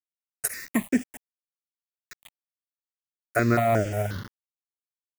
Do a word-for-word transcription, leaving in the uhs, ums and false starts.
انا